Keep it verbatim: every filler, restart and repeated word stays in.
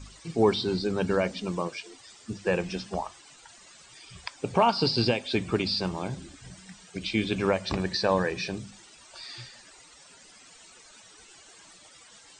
forces in the direction of motion instead of just one. The process is actually pretty similar. We choose a direction of acceleration.